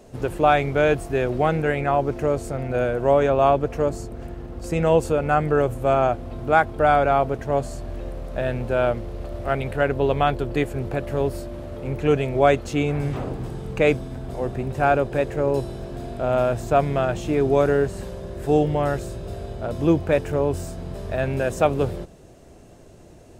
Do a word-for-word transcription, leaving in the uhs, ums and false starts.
The flying birds, the wandering albatross and the royal albatross. Seen also a number of uh, black-browed albatross and um, an incredible amount of different petrels, including white chin, Cape or Pintado petrel, uh, some uh, shearwaters, fulmars, uh, blue petrels, and uh, some of the